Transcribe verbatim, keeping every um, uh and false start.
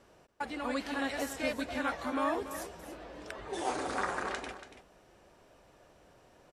And we cannot escape, we cannot come out.